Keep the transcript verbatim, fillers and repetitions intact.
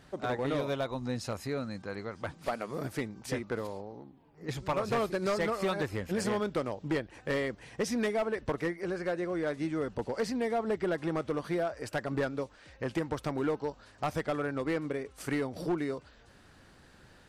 Pero aquello bueno, de la condensación y tal y cual. Bueno, bueno en fin, sí, pero... Eso para no, la sec- no, no, sección no, de ciencia. En ese bien. momento no. Bien, eh, es innegable, porque él es gallego y allí llueve poco, es innegable que la climatología está cambiando, el tiempo está muy loco, hace calor en noviembre, frío en julio,